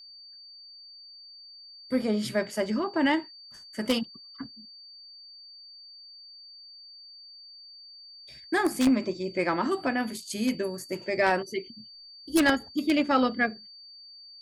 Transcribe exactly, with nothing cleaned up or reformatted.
Porque a gente vai precisar de roupa, né? Você tem. Não, sim, vai ter que pegar uma roupa, né? Um vestido, você tem que pegar, não sei o que. E que, não- e que ele falou pra.